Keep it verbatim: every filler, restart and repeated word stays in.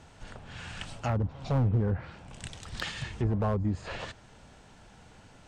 uh, the point here is about this